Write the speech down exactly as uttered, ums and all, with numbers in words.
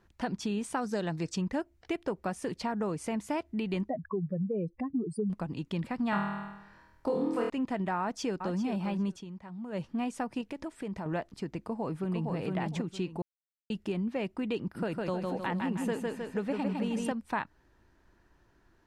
Thậm chí sau giờ làm việc chính thức, tiếp tục có sự trao đổi xem xét đi đến tận cùng vấn đề các nội dung còn ý kiến khác nhau. Cũng với tinh thần đó, chiều tối ngày hai mươi chín tháng mười, ngay sau khi kết thúc phiên thảo luận, Chủ tịch Quốc hội Vương Đình Huệ đã chủ trì cuộc ý kiến về quy định khởi tố vụ án hình sự đối với hành vi xâm phạm